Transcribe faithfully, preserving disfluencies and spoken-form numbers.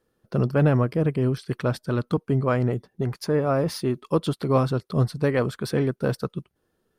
kasutanud Venemaa kergejõustiklastele dopinguaineid ning C A S-i otsuste kohaselt on see tegevus ka selgelt tõestatud.